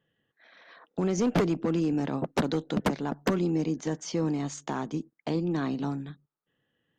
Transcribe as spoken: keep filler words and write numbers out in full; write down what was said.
Un esempio di polimero prodotto per la polimerizzazione a stadi è il nylon.